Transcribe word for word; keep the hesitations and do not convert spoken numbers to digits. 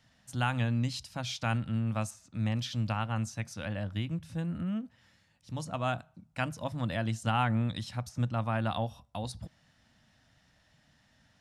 lange nicht verstanden, was Menschen daran sexuell erregend finden. Ich muss aber ganz offen und ehrlich sagen, ich habe es mittlerweile auch ausprobiert.